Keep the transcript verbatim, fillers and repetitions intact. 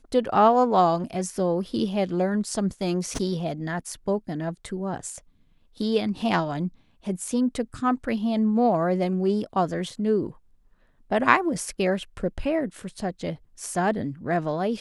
acted all along as though he had learned some things he had not spoken of to us. He and Helen had seemed to comprehend more than we others knew. But I was scarce prepared for such a sudden revelation.